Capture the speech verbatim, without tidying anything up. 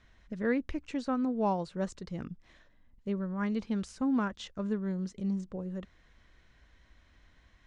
The very pictures on the walls rested him. They reminded him so much of the rooms in his boyhood.